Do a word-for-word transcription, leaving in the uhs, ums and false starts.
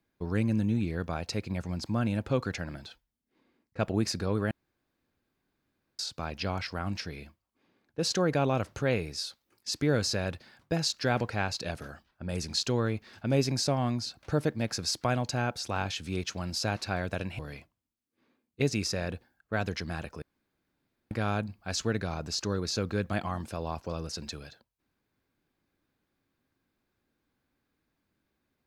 ring in the new year by taking everyone's money in a poker tournament. A couple weeks ago, we ran by Josh Roundtree. This story got a lot of praise. Spiro said, "Best Drabblecast ever. Amazing story, amazing songs, perfect mix of Spinal Tap slash V H one satire that inherently." Izzy said, rather dramatically, "God, I swear to God, the story was so good my arm fell off while I listened to it."